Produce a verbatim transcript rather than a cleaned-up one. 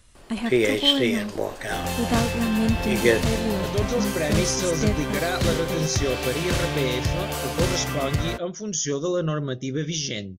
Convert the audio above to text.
I have P H D and walk out. You get tots els premis se'ls aplicarà la retenció per I R P F que correspongui en funció de la normativa vigent.